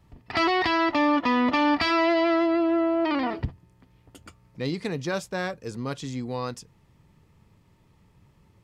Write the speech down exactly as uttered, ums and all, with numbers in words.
Now you can adjust that as much as you want.